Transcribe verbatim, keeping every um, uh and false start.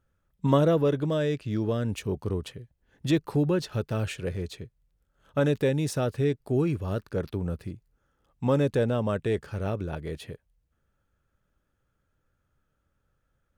મારા વર્ગમાં એક યુવાન છોકરો છે જે ખૂબ જ હતાશ રહે છે અને તેની સાથે કોઈ વાત કરતું નથી. મને તેના માટે ખરાબ લાગે છે.